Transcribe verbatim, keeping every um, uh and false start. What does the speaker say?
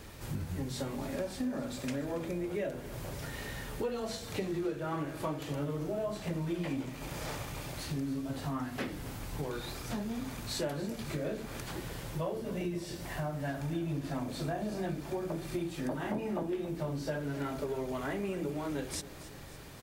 in some way. That's interesting. They're working together. What else can do a dominant function? In other words, what else can lead to a time? Or seven. Seven, good. Both of these have that leading tone. So that is an important feature. And I mean the leading tone seven and not the lower one. I mean the one that's